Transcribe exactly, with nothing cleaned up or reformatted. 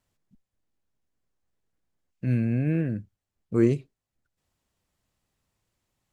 อืมอุ้ย